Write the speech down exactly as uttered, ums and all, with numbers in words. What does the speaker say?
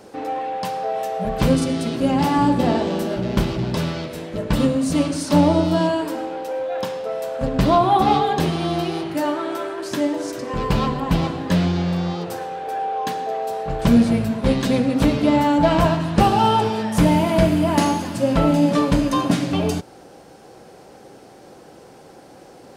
We're closer together. The blues is over. The morning comes this time. Cruising with you together all day after day.